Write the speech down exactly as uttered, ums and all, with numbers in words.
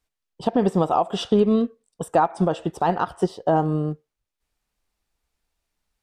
ich habe mir ein bisschen was aufgeschrieben. Es gab zum Beispiel zweiundachtzig ähm,